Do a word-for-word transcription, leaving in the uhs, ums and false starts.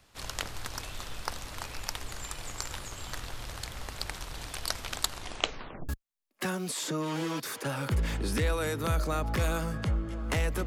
Танцуют в такт, сделай два хлопка. Это